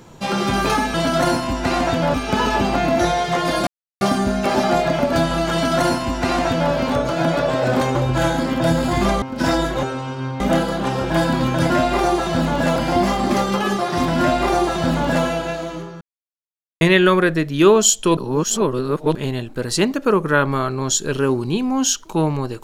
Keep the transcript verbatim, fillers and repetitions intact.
En el nombre de Dios, todos en el presente programa nos reunimos como de